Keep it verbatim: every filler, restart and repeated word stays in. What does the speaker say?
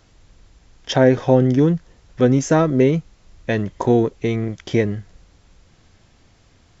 Chai Hon Yoong Vanessa Mae and Koh Eng Kian